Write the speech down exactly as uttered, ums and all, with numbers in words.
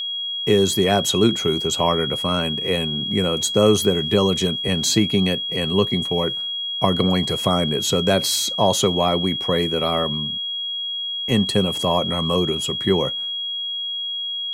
is the absolute truth is harder to find. And, you know, it's those that are diligent in seeking it and looking for it are going to find it. So that's also why we pray that our intent of thought and our motives are pure.